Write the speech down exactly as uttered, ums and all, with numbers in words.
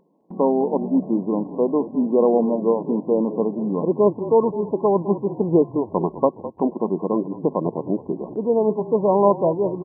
Zostało odbitych z rąk Szwedów i wiarołomnego pięcia Janusza Radziwiłła. Rekonstruktorów jest około dwieście czterdzieści. Tomasz Pat, komputerowych rąk Stefana Pawłowskiego. Jedyna niepowtarzalna okazja,